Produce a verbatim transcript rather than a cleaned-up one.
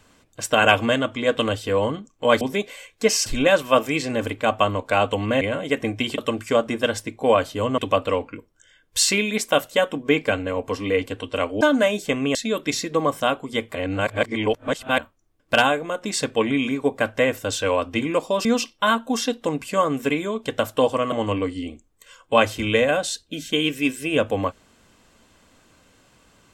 Στα αραγμένα πλοία των Αχαιών, ο Αχιώδη και Σιλέας βαδίζει νευρικά πάνω κάτω μέρια για την τύχη των πιο αντιδραστικό Αχαιών του Πατρόκλου. Ψήλοι στα αυτιά του μπήκανε, όπως λέει και το τραγούδι, σαν να είχε μία σύ ότι σύντομα θα άκουγε κανένα γαγγυλό. Πράγματι, σε πολύ λίγο κατέφθασε ο Αντίλοχος, ο οποίος άκουσε τον πιο ανδρείο και ταυτόχρονα μονολογεί. Ο Αχιλλέας είχε ήδη δει από μακριά